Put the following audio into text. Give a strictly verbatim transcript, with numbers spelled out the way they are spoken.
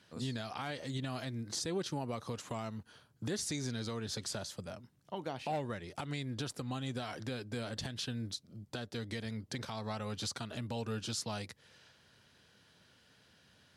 You know, I you know, and say what you want about Coach Prime. This season is already a success for them. Oh gosh, already. I mean, just the money, the the, the attention that they're getting in Colorado is just kind of in Boulder, just like